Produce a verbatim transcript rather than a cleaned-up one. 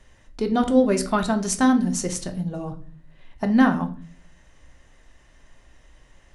did not always quite understand her sister-in-law, and now